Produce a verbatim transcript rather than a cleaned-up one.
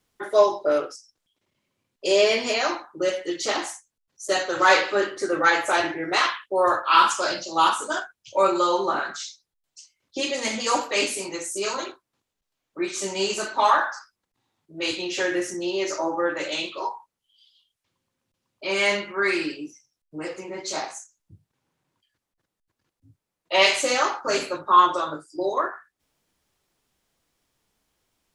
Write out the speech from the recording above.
fold pose. Inhale, lift the chest, step the right foot to the right side of your mat for Asva and Chalasana or low lunge. Keeping the heel facing the ceiling, reach the knees apart, making sure this knee is over the ankle. And breathe, lifting the chest. Exhale, place the palms on the floor.